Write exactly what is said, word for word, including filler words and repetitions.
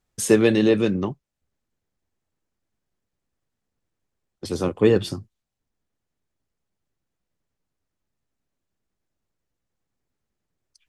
seven eleven, non? Ça, c'est incroyable, ça.